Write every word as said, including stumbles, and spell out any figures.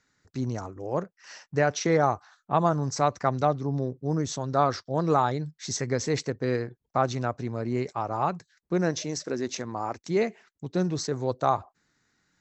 opinia lor. De aceea am anunțat că am dat drumul unui sondaj online și se găsește pe pagina Primăriei Arad până în cincisprezece martie, putându-se vota